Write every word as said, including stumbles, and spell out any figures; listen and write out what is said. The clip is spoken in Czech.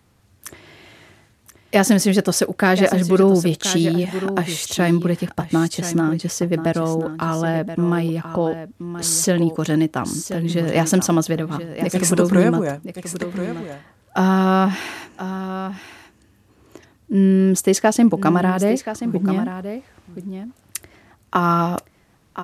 Já si myslím, že to se ukáže, až myslím, budou větší, ukáže, až, budou až větší, třeba jim bude těch patnáct šestnáct, že si vyberou, ale mají jako ale mají silný jako kořeny tam. Takže já jsem sama zvědavá, jak, jak se to projevuje. Jak se to projevuje? Uh, uh, mm, stejská se jim po kamarádech, stejská se jim po kamarádech, hodně. A